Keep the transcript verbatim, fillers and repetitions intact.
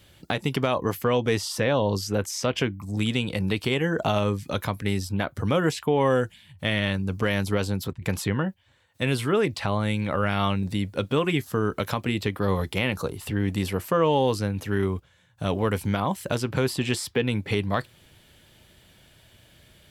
I think about referral-based sales. That's such a leading indicator of a company's net promoter score and the brand's resonance with the consumer. And is really telling around the ability for a company to grow organically through these referrals and through uh, word of mouth, as opposed to just spending paid marketing.